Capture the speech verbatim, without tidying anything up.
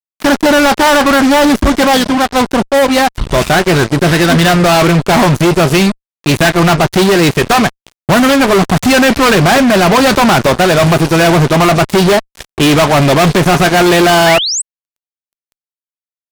en la cara con el gallo, soy que vaya, tengo una claustrofobia. Total, que el artista se queda mirando, abre un cajoncito así y saca una pastilla y le dice, tome. Bueno, venga, con las pastillas no hay problema, ¿eh? Me la voy a tomar. Total, le da un vasito de agua, se toma la pastilla y va cuando va a empezar a sacarle la...